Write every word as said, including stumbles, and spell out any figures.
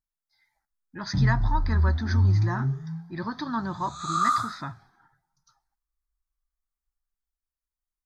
Lorsqu'il apprend qu'elle voit toujours Isla, il retourne en Europe pour y mettre fin.